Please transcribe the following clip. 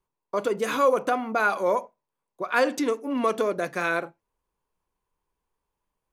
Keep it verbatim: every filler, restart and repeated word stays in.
oto jahowo tamba o ko altine ummoto Dakar